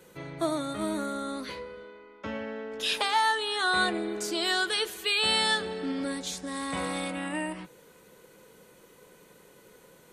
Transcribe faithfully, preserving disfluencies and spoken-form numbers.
Oh, carry on until they feel much lighter.